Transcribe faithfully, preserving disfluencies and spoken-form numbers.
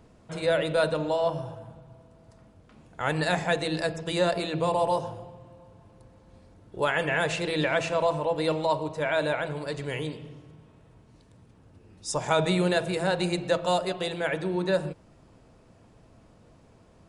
يا عباد الله، عن أحد الأتقياء البررة وعن عاشر العشرة رضي الله تعالى عنهم أجمعين، صحابينا في هذه الدقائق المعدودة